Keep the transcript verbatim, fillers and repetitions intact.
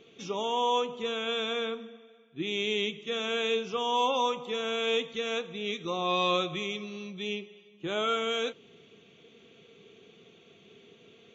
Ζώκε, δίκαι ζώκε και διγάδιν δι και